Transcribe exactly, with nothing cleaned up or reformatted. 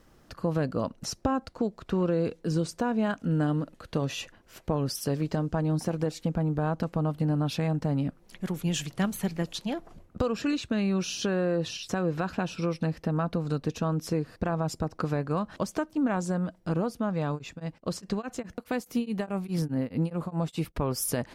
spadku, który zostawia nam ktoś w Polsce. Witam panią serdecznie, pani Beato, ponownie na naszej antenie. Również witam serdecznie. Poruszyliśmy już cały wachlarz różnych tematów dotyczących prawa spadkowego. Ostatnim razem rozmawiałyśmy o sytuacjach do kwestii darowizny nieruchomości w Polsce.